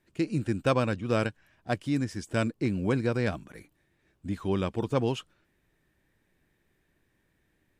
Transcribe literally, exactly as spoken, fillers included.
que intentaban ayudar a quienes están en huelga de hambre, dijo la portavoz.